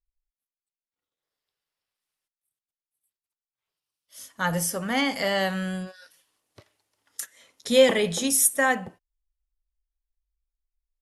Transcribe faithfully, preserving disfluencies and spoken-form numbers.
Ah, adesso a me, ehm, chi è il regista